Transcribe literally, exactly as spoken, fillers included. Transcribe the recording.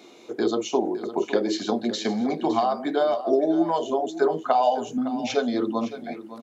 certeza absoluta, porque a decisão tem que ser muito rápida ou nós vamos ter um caos em janeiro do ano que vem.